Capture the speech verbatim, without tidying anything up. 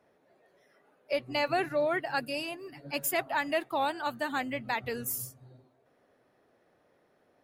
It never rode again except under Conn of the Hundred Battles.